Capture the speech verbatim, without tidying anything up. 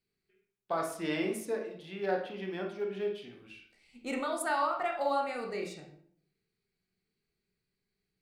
Paciência e de atingimento de objetivos. Irmãos à obra ou ame ou deixa?